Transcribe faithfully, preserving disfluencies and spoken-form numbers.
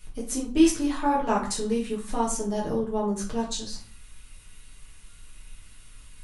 It seemed beastly hard luck to leave you fast in that old woman's clutches.